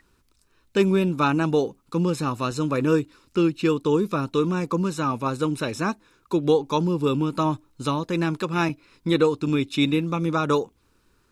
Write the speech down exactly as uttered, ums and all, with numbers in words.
Tây Nguyên và Nam Bộ có mưa rào và dông vài nơi, từ chiều tối và tối mai có mưa rào và dông rải rác, cục bộ có mưa vừa mưa to, gió Tây Nam cấp hai, nhiệt độ từ mười chín đến ba mươi ba độ.